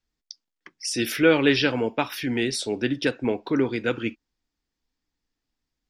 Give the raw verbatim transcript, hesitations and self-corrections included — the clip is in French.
Ses fleurs légèrement parfumées sont délicatement colorées d'abricot.